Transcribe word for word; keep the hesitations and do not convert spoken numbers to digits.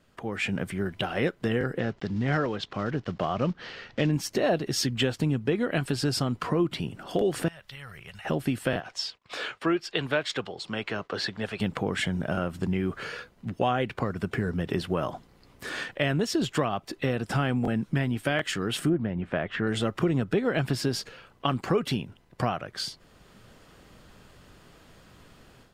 portion of your diet there at the narrowest part at the bottom, and instead is suggesting a bigger emphasis on protein, whole fat dairy, and healthy fats. Fruits and vegetables make up a significant portion of the new wide part of the pyramid as well. And this is dropped at a time when manufacturers, food manufacturers, are putting a bigger emphasis on protein products.